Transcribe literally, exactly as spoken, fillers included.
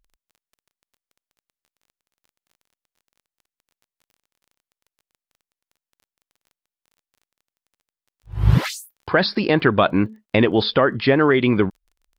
Press the Enter button and it will start generating the